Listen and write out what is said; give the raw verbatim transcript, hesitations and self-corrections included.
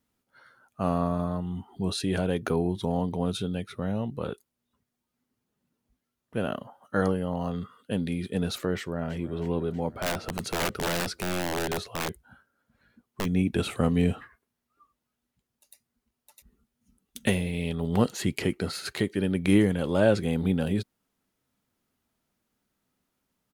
Um, we'll see how that goes on going to the next round, but you know, early on in these in his first round, he was a little bit more passive until like the last game where it's like, we need this from you. And once he kicked us, kicked it into gear in that last game, you know, he's